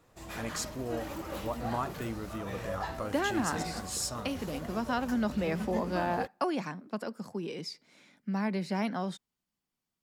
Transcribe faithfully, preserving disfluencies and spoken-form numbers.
Daarnaast, even denken, wat hadden we nog meer voor... Uh, oh ja, wat ook een goeie is. Maar er zijn al